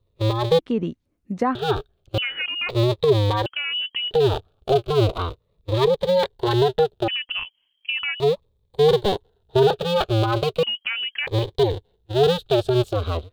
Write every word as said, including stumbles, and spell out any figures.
ᱢᱟᱫᱤᱠᱮᱨᱤ ᱡᱟᱦᱟᱸ ᱩᱯᱨᱩᱢᱚᱜᱼᱟ᱾ ᱵᱷᱟᱨᱚᱛ ᱨᱮᱭᱟᱜ ᱠᱚᱨᱱᱟᱴᱚᱠ ᱯᱚᱱᱚᱛ ᱨᱮ ᱠᱩᱨᱜ ᱦᱚᱱᱚᱛ ᱨᱮᱭᱟᱜ ᱢᱟᱫᱤᱠᱮᱨᱤ ᱢᱤᱫᱴᱮᱱ ᱵᱩᱨᱩ ᱥᱴᱮᱥᱚᱱ ᱥᱟᱦᱟᱨ᱾